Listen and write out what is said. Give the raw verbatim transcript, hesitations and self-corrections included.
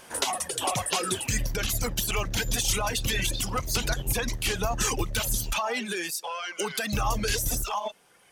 Hallo X Y, bitte schleich dich. Du Raps sind Akzentkiller und das ist peinlich. Und dein Name ist es auch.